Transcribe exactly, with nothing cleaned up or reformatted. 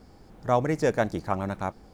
เราไม่ได้เจอกันกี่ครั้งแล้วนะครับ